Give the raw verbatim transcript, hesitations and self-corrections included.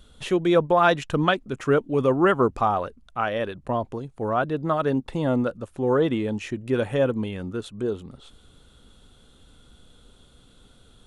"She'll be obliged to make the trip with a river pilot," I added promptly, for I did not intend that the Floridians should get ahead of me in this business.